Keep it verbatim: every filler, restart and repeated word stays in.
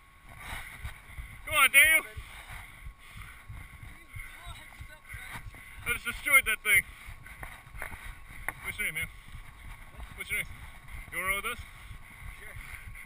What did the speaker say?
Go on, Daniel. I just destroyed that thing. What's your name, man? What's your name? You want to roll with us?